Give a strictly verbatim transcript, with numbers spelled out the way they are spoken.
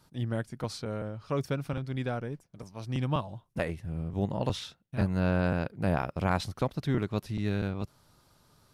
En je merkte, ik was uh, groot fan van hem toen hij daar reed. Dat was niet normaal. Nee, uh, won alles. Ja. En uh, nou ja, razend knap natuurlijk wat hij, uh, wat